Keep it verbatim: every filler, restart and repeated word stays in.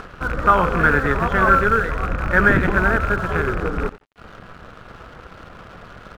Sağ olsun belediye. Teşekkür ediyoruz. Emeğe geçenlere hepsine teşekkür ediyoruz.